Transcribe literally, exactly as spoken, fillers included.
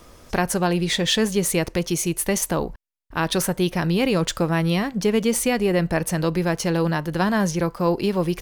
Pracovali vyše šesťdesiatpäť tisíc testov. A čo sa týka miery očkovania, deväťdesiatjeden percent obyvateľov nad dvanásť rokov je vo